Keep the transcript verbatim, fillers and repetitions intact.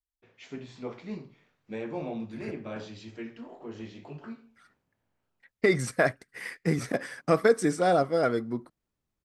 Je fais du snorkeling. Mais bon, à un moment donné, bah, j'ai j'ai fait le tour, quoi. J'ai j'ai compris. Exact. Exact. En fait, c'est ça l'affaire avec beaucoup.